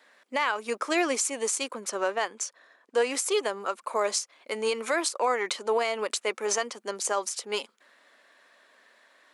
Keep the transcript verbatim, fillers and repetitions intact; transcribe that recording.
Now you clearly see the sequence of events, though you see them, of course, in the inverse order to the way in which they presented themselves to me.